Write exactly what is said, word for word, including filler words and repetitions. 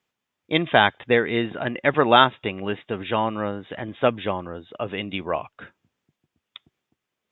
In fact, there is an everlasting list of genres and subgenres of indie rock.